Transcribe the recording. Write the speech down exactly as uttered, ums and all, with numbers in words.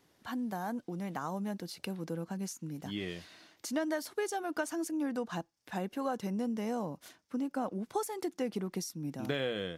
판단 오늘 나오면 또 지켜보도록 하겠습니다. 예. 지난달 소비자 물가 상승률도 바, 발표가 됐는데요. 보니까 오 퍼센트대 기록했습니다. 네.